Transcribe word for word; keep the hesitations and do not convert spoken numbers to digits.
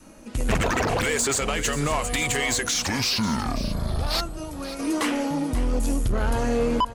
This is a Nitro North D Js exclusive. Love the way you move, would you cry?